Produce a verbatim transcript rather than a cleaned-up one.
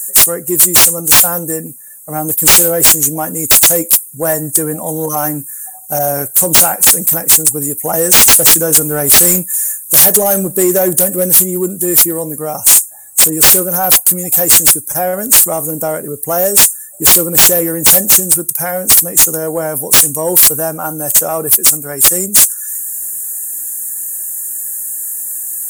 where it gives you some understanding around the considerations you might need to take when doing online uh, contacts and connections with your players, especially those under eighteen. The headline would be, though, don't do anything you wouldn't do if you were on the grass. So you're still going to have communications with parents rather than directly with players. You're still going to share your intentions with the parents to make sure they're aware of what's involved for them and their child if it's under eighteens.